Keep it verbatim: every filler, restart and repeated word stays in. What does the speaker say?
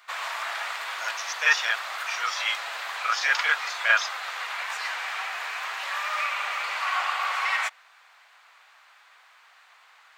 Existeixen, això sí, recerques disperses.